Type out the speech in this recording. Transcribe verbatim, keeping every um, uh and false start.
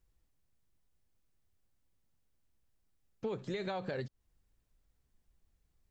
Pô, que legal, cara.